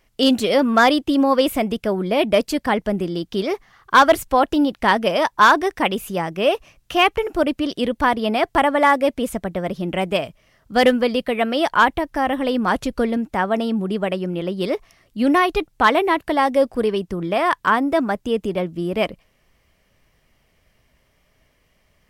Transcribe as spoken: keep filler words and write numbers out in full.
இன்று மரித்தீமோவை சந்திக்க உள்ள டச்சு கால்பந்து லீக்கில் அவர் ஸ்போர்ட்டிங்கிற்காக ஆக கடைசியாக கேப்டன் பொறுப்பில் இருப்பார் என பரவலாக பேசப்பட்டு வருகின்றது. வரும் வெள்ளிக்கிழமை ஆட்டக்காரர்களை மாற்றிக்கொள்ளும் தவணை முடிவடையும் நிலையில் யுனைடெட் பல நாட்களாக குறிவைத்துள்ள அந்த மத்திய திடல் வீரர்